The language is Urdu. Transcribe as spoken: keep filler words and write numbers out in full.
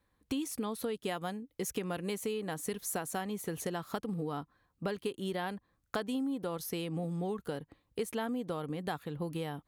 تیس نو سو اکیاون اس کے مرنے سے نہ صرف ساسانی سلسلہ ختم ہوا بلکہ ایران قدیمی دور سے منہ موڑ کر اسلامی دور میں داخل ہو گیا ۔